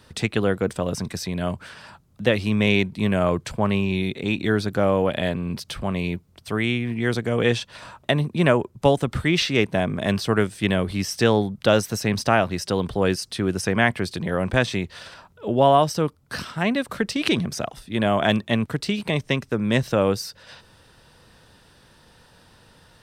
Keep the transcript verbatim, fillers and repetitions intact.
particular Goodfellas and Casino, that he made, you know, twenty-eight years ago and twenty-three years ago-ish. And, you know, both appreciate them and sort of, you know, he still does the same style. He still employs two of the same actors, De Niro and Pesci, while also kind of critiquing himself, you know, and, and critiquing, I think, the mythos